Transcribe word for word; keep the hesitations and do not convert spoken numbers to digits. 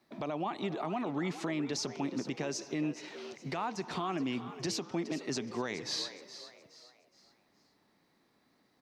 But I want you to, I want to reframe disappointment, because in God's economy, disappointment is a grace.